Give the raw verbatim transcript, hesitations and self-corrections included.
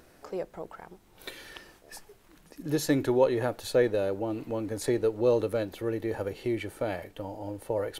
clear program. Listening to what you have to say there, one, one can see that world events really do have a huge effect on, on forex